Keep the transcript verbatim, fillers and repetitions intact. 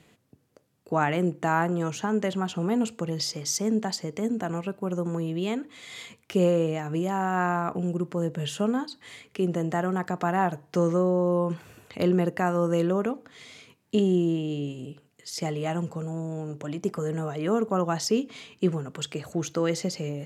cuarenta años antes, más o menos, por el sesenta, setenta, no recuerdo muy bien, que había un grupo de personas que intentaron acaparar todo el mercado del oro y se aliaron con un político de Nueva York o algo así, y bueno, pues que justo ese se,